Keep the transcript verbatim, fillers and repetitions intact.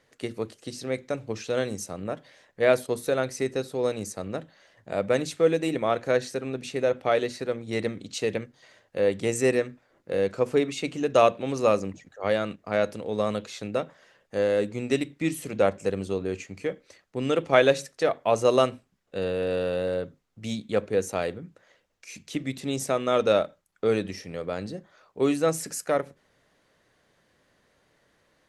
ge- vakit geçirmekten hoşlanan insanlar veya sosyal anksiyetesi olan insanlar. E, Ben hiç böyle değilim. Arkadaşlarımla bir şeyler paylaşırım, yerim, içerim, e, gezerim. E, Kafayı bir şekilde dağıtmamız lazım çünkü hayat, hayatın olağan akışında. E, Gündelik bir sürü dertlerimiz oluyor çünkü. Bunları paylaştıkça azalan e, bir yapıya sahibim. Ki ki bütün insanlar da öyle düşünüyor bence. O yüzden sık sık